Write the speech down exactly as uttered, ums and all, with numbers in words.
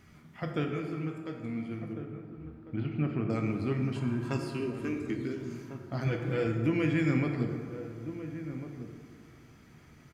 حتى نزل متقدم نجبدو نجبت نفرض على النزول مش اللي خاصو فهمت كيفاش احنا دوما جينا مطلب